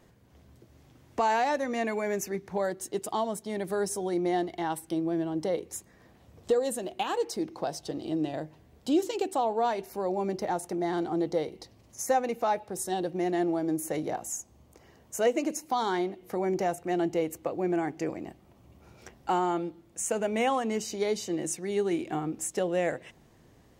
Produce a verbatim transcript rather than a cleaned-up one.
By either men or women's reports, it's almost universally men asking women on dates. There is an attitude question in there. Do you think it's all right for a woman to ask a man on a date? seventy-five percent of men and women say yes. So they think it's fine for women to ask men on dates, but women aren't doing it. Um, so the male initiation is really um, still there.